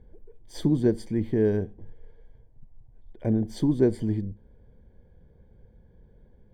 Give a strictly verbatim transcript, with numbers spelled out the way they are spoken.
zusätzliche, einen zusätzlichen